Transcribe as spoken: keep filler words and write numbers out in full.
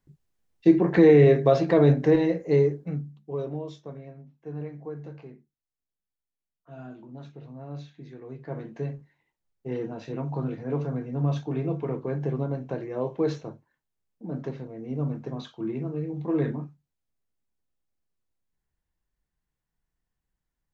Sí, porque básicamente eh, podemos también tener en cuenta que algunas personas fisiológicamente eh, nacieron con el género femenino masculino, pero pueden tener una mentalidad opuesta, mente femenino, mente masculina, no hay ningún problema.